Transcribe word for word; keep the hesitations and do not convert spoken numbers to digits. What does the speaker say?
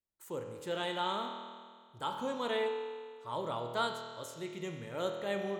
Furniture आयलां? दाखय मरे, हांव रावतांच असलें कितें मेळत काय म्हूण.